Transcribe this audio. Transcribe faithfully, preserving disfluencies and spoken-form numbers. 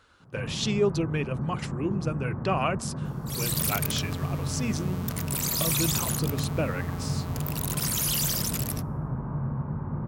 Their shields are made of mushrooms, and their darts, when radishes are out of season, of the tops of asparagus.